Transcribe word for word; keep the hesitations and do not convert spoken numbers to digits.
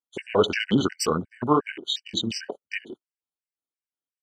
As far as the things are concerned, Amber is himself.